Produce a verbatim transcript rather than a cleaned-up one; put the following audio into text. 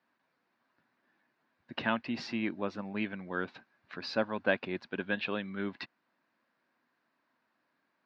The county seat was in Leavenworth for several decades but eventually moved to